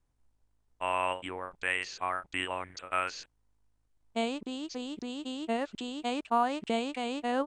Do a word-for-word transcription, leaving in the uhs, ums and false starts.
All your base are belong to us. A, B, C, D, E, F, G, H, I, J, K, L,